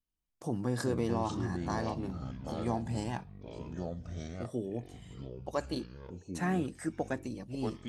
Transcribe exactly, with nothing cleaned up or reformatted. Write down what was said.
ผมไปเคยไปผมไปลองอาหารเคยไปใต้รอบหนึ่งลองอาหารผมยอมใต้รอบหนึ่งแพ้อะผมยอมแพ้โอ้โหอะผมยอมปกติแพ้โอ้โหใช่คือปกติอะพี่ปกติ